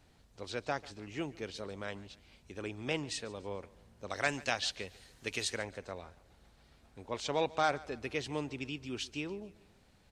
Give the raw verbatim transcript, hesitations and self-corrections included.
dels atacs dels Junkers alemanys i de la immensa labor, de la gran tasca d'aquest gran català. En qualsevol part d'aquest món dividit i hostil,